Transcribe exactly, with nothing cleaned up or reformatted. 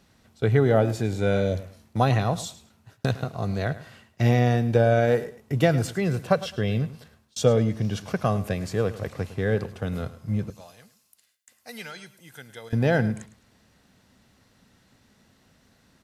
So here we are. This is uh, my house on there. And uh, again, the screen is a touch screen, so you can just click on things here. Like if I click here, it'll turn the mute the volume. And you know, you, you can go in there and